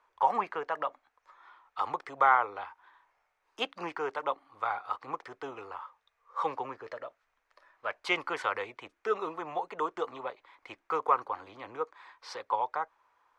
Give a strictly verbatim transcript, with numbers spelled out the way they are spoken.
có nguy cơ tác động. Ở mức thứ ba là ít nguy cơ tác động và ở cái mức thứ tư là không có nguy cơ tác động. Và trên cơ sở đấy thì tương ứng với mỗi cái đối tượng như vậy thì cơ quan quản lý nhà nước sẽ có các